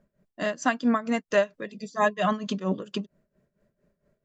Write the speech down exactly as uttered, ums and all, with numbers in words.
Eee, sanki magnet de böyle güzel bir anı gibi olur gibi.